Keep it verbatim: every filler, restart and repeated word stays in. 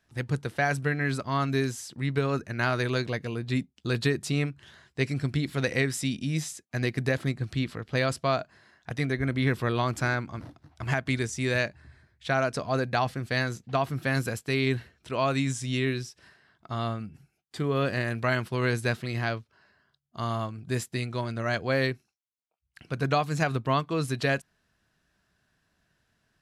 They put the fast burners on this rebuild, and now they look like a legit legit team. They can compete for the A F C East, and they could definitely compete for a playoff spot. I think they're going to be here for a long time. I'm I'm happy to see that. Shout out to all the Dolphin fans, Dolphin fans that stayed through all these years. Um, Tua and Brian Flores definitely have um, this thing going the right way. But the Dolphins have the Broncos, the Jets.